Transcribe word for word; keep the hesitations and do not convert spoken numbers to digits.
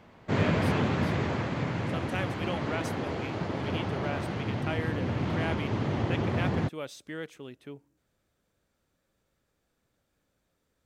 bad decisions. Sometimes we don't rest when we, when we need to rest. We get tired and crabby. That can happen to us spiritually too.